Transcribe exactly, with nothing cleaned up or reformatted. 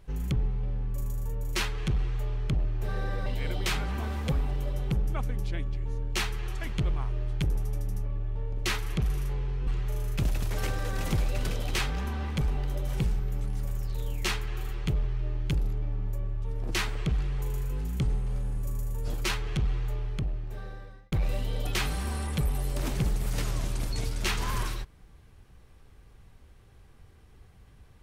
Enemy has much point. Nothing changes. Take them out.